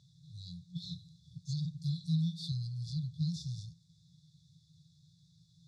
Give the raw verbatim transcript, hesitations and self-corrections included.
That, that, and also in these other places,